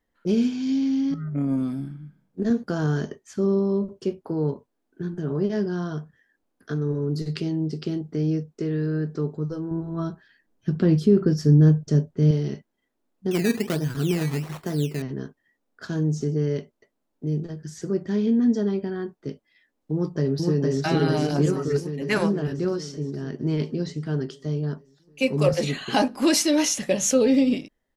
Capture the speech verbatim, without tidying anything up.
えー、うん。なんか、そう、結構、なんだろう、親が、あの、受験、受験って言ってると、子供は、やっぱり窮屈になっちゃって、なんかどこかで羽目を外したいみたいな感じで、ね、なんかすごい大変なんじゃないかなって思ったりもするんですけど、ああ、よく、そうですね。でも、なんだろう、両親がね、両親からの期待が結構私重すぎて。反抗してましたから、そういう